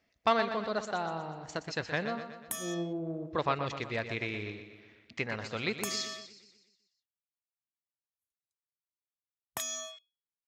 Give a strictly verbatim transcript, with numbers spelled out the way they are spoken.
Πάμε λοιπόν τώρα στα, στα της εφ ένα, που προφανώς και διατηρεί την αναστολή της.